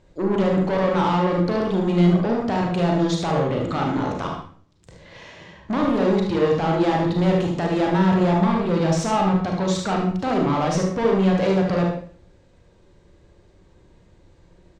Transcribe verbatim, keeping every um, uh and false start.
Uuden korona-aallon torjuminen on tärkeää myös talouden kannalta. Marjayhtiöiltä on jäänyt merkittäviä määriä marjoja saamatta, koska thaimaalaiset poimijat eivät ole